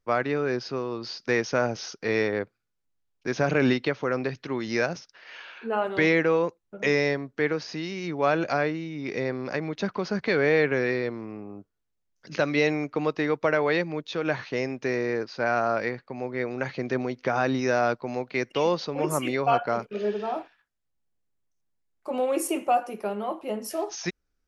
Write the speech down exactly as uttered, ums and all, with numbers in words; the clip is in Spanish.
varios de esos, de esas, eh, de esas reliquias fueron destruidas. Claro. Pero, Claro. em, pero sí, igual hay, em, hay muchas cosas que ver. em, También, como te digo, Paraguay es mucho la gente, o sea, es como que una gente muy cálida, como que todos Muy somos amigos acá. simpática, ¿verdad? Como muy simpática, ¿no? Pienso. Sí,